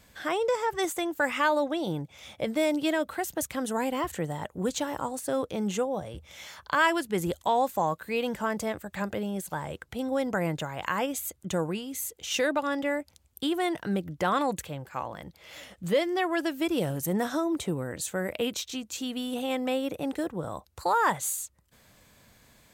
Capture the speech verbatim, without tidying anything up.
kind of have this thing for Halloween. And then, you know, Christmas comes right after that, which I also enjoy. I was busy all fall creating content for companies like Penguin Brand Dry Ice, Doris, Surebonder, even McDonald's came calling. Then there were the videos and the home tours for H G T V, Handmade, and Goodwill. Plus,